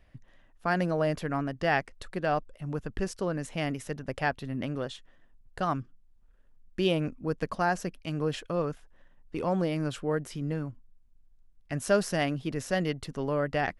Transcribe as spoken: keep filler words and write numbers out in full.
Finding a lantern on the deck, took it up, and with a pistol in his hand, he said to the captain in English, "Come," being, with the classic English oath, the only English words he knew. And so saying, he descended to the lower deck.